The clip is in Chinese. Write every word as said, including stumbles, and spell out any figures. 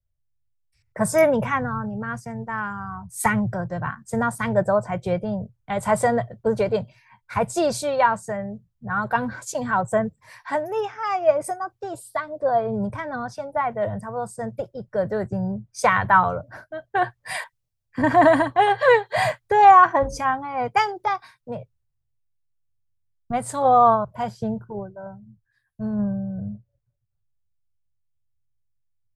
可是你看哦，你妈生到三个，对吧？生到三个之后才决定，呃，才生的不是决定，还继续要生，然后刚幸好生，很厉害耶，生到第三个耶。你看哦，现在的人差不多生第一个就已经吓到了。对啊，很强哎，但但你没错，太辛苦了。嗯，